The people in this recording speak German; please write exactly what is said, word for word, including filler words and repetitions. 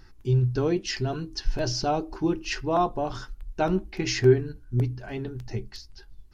In Deutschland versah Kurt Schwabach "Danke schön" mit einem Text.